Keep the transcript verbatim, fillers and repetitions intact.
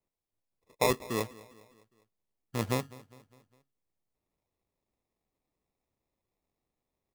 Haklı. Hı hı.